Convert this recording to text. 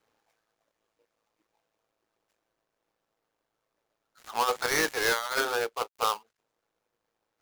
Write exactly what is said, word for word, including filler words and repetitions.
смотреть реальные пацаны